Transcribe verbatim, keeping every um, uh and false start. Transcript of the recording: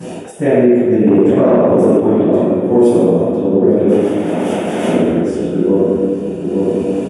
Standing Committee twelve was appointed to enforce the law until the regulation of the